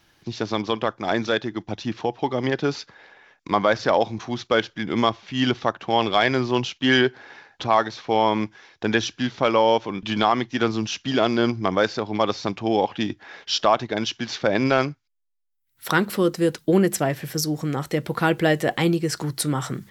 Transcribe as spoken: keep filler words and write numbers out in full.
Nicht, dass am Sonntag eine einseitige Partie vorprogrammiert ist. Man weiß ja auch, im Fußball spielen immer viele Faktoren rein in so ein Spiel. Tagesform, dann der Spielverlauf und Dynamik, die dann so ein Spiel annimmt. Man weiß ja auch immer, dass dann Tore auch die Statik eines Spiels verändern. Frankfurt wird ohne Zweifel versuchen, nach der Pokalpleite einiges gut zu machen.